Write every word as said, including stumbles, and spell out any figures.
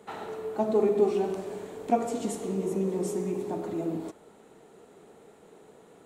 который тоже практически не изменился вид на крем.